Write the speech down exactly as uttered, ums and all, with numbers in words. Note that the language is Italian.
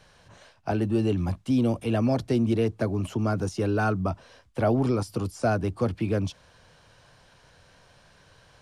alle due del mattino e la morte in diretta consumatasi all'alba tra urla strozzate e corpi cancellati.